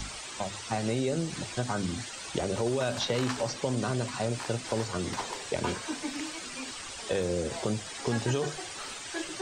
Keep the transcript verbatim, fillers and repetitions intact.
حاليا مختلف عن دي، يعني هو شايف اصلا ان انا الحياه مختلفه خالص عن دي. يعني آه كنت كنت شوف